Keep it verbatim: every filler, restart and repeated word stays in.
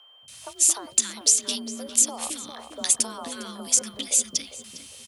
Sometimes humans so far as to allow his complicity.